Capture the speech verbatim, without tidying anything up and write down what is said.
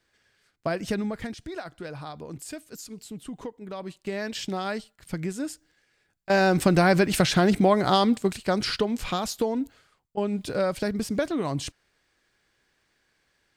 Weil ich ja nun mal kein Spiel aktuell habe. Und Civ ist zum, zum Zugucken, glaube ich, gern, Schnarch, vergiss es. Ähm, von daher werde ich wahrscheinlich morgen Abend wirklich ganz stumpf Hearthstone und äh, vielleicht ein bisschen Battlegrounds spielen.